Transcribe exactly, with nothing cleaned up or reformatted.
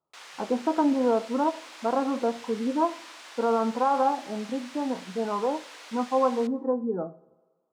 Aquesta candidatura va resultar escollida, però d'entrada Enric Genover no fou elegit regidor.